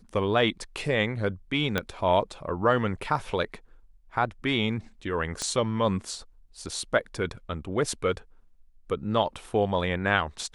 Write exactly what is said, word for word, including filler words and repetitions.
the late king had been at heart a Roman Catholic, had been, during some months, suspected and whispered, but not formally announced.